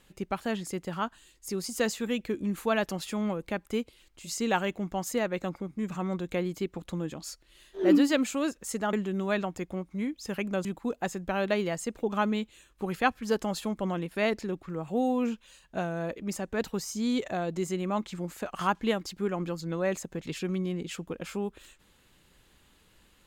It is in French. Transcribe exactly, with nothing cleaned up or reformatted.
tes partages, et cetera. C'est aussi s'assurer qu'une fois l'attention euh, captée, tu sais la récompenser avec un contenu vraiment de qualité pour ton audience. La deuxième chose, c'est d'un rappel de Noël dans tes contenus. C'est vrai que du coup, à cette période-là, il est assez programmé pour y faire plus attention pendant les fêtes, le couleur rouge, euh, mais ça peut être aussi euh, des éléments qui vont faire rappeler un petit peu l'ambiance de Noël. Ça peut être les cheminées, les chocolats chauds.